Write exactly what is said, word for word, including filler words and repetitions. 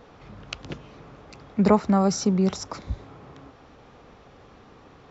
дров новосибирск